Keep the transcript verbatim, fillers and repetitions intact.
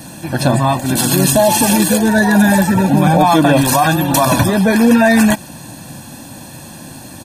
अच्छा ये सात सौ बीस रुपए दर्जन है ऐसे देखो। ये बैलून आए